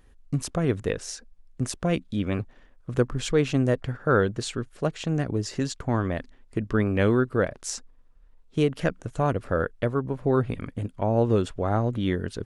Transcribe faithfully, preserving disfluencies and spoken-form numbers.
In spite of this, in spite even of the persuasion that to her this reflection that was his torment could bring no regrets, he had kept the thought of her ever before him in all those wild years of